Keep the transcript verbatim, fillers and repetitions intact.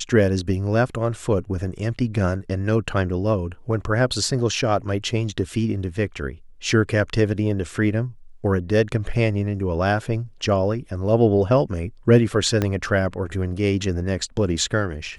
Dredd is being left on foot with an empty gun and no time to load, when perhaps a single shot might change defeat into victory, sure captivity into freedom, or a dead companion into a laughing, jolly, and lovable helpmate ready for setting a trap or to engage in the next bloody skirmish.